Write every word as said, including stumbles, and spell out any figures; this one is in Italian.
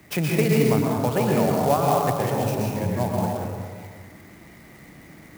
Centesima cosa innocua, le cose non sono più innocue.